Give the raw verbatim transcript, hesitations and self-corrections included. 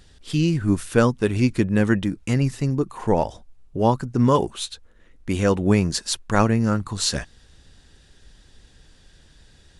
He who felt that he could never do anything but crawl, walk at the most, beheld wings sprouting on Cosette.